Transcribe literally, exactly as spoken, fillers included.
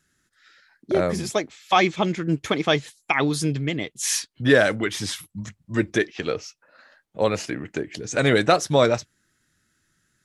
Yeah, because um, it's like five hundred twenty-five thousand minutes. Yeah, which is ridiculous. Honestly, ridiculous. Anyway, that's my that's